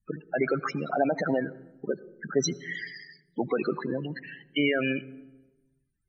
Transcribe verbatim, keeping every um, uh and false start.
à l'école primaire, à la maternelle, pour être plus précis, beaucoup à l'école primaire donc. Et, euh,